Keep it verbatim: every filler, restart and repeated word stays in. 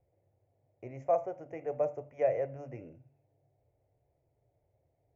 it is faster to take the bus to P I L Building